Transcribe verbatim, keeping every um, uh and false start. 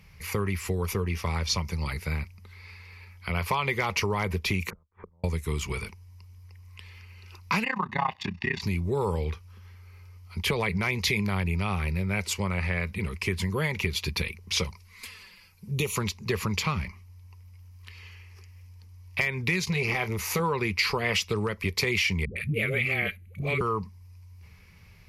thirty-four, thirty-five, something like that. And I finally got to ride the teacup and all that goes with it. I never got to Disney World until like nineteen ninety-nine, and that's when I had, you know, kids and grandkids to take. So, different, different time. And Disney hadn't thoroughly trashed their reputation yet. Yeah, they had other